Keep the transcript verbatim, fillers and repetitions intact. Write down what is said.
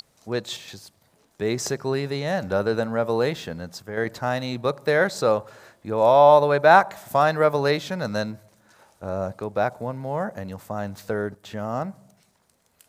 which is basically the end, other than Revelation. It's a very tiny book there, so you go all the way back, find Revelation, and then uh, go back one more, and you'll find Third John.